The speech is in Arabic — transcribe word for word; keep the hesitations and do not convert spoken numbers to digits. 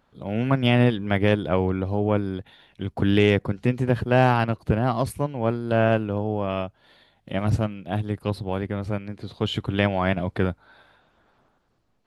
عموما يعني المجال او اللي هو ال... الكلية كنت انت داخلها عن اقتناع اصلا، ولا اللي هو يعني مثلا اهلك غصبوا عليك مثلا ان انت تخشي كلية معينة او كده؟